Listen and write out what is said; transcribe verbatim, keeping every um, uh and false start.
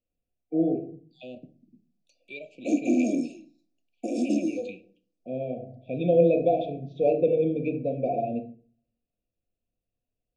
قول. اه ايه رايك في الافلام الاجنبيه الامريكيه؟ اه خليني اقول لك بقى عشان السؤال ده مهم جدا بقى يعني.